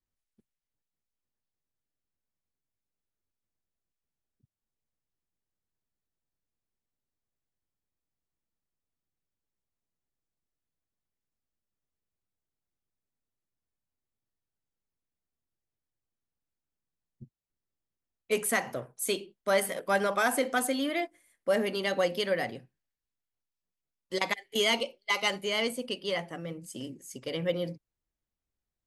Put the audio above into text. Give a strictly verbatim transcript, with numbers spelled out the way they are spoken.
Exacto, sí. Puedes, cuando pagas el pase libre, puedes venir a cualquier horario. La cantidad que, la cantidad de veces que quieras también, si, si querés venir.